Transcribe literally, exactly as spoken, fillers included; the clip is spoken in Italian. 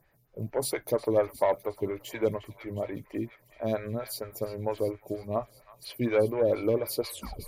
Un po' seccato dal fatto che le uccidano tutti i mariti, Anne, senza mimosa alcuna, sfida a duello la sessuale